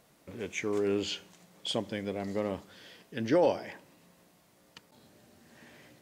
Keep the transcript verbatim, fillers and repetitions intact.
It sure is something that I'm going to enjoy.